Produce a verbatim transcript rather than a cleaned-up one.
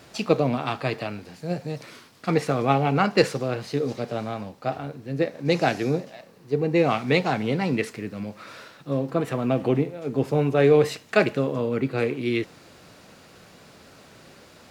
ということが書いてあるんですね。神様はなんて素晴らしいお方なのか、全然目が自分自分では目が見えないんですけれども、神様の ご, ご存在をしっかりと理解